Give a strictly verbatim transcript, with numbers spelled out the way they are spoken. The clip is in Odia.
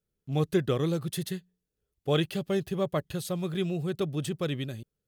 ମୋତେ ଡର ଲାଗୁଛି ଯେ ପରୀକ୍ଷା ପାଇଁ ଥିବା ପାଠ୍ୟସାମଗ୍ରୀ ମୁଁ ହୁଏତ ବୁଝିପାରିବି ନାହିଁ।